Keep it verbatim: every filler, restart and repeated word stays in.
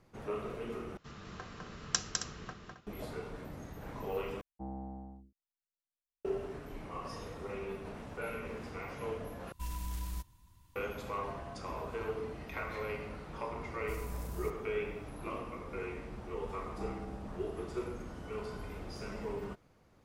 Rugby, London Rugby, Northampton, Warburton, Milton Keynes Central,